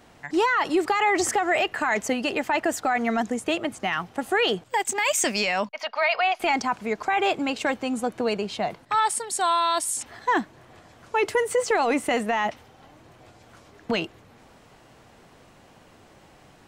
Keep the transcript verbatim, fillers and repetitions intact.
Yeah, you've got our Discover It card, so you get your FICO score on your monthly statements now, for free. That's nice of you. It's a great way to stay on top of your credit and make sure things look the way they should. Awesome sauce. Huh. My twin sister always says that. Wait.